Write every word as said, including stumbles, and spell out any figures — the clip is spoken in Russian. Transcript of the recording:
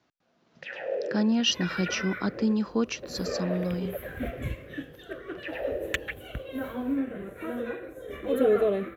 конечно хочу, а ты не хочется со мной.